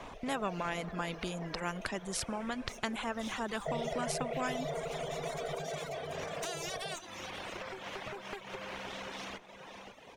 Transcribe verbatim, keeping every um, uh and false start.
Never mind my being drunk at this moment and having had a whole glass of wine.